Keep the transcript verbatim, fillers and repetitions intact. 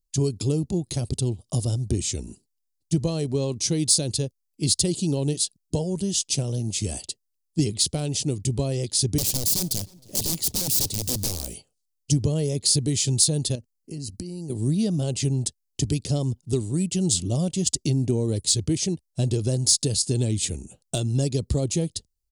to a global capital of ambition. Dubai World Trade Center is taking on its boldest challenge yet, the expansion of Dubai Exhibition Center at Expo City Dubai. Dubai Exhibition Center is being reimagined to become the region's largest indoor exhibition and events destination, a mega project